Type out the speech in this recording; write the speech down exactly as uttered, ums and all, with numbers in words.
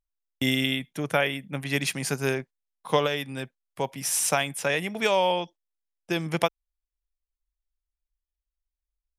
I tutaj no, widzieliśmy niestety kolejny popis Sainza. Ja nie mówię o tym wypadku